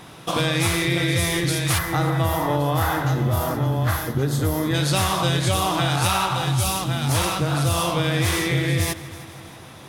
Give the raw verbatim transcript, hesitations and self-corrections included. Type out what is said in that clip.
الله اکبر به سوی زادگاه حق مرتضی